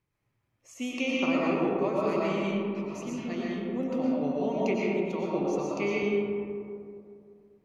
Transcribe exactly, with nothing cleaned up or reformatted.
司機大佬唔該快啲，頭先喺觀塘河安徑跌咗部手機。